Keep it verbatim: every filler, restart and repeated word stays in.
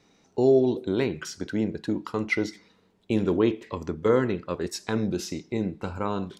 all links between the two countries in the wake of the burning of its embassy in Tehran